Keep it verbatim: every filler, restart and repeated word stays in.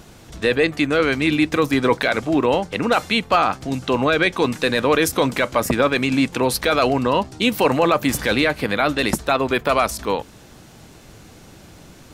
de veintinueve mil litros de hidrocarburo en una pipa, junto a nueve contenedores con capacidad de mil litros cada uno, informó la Fiscalía General del Estado de Tabasco.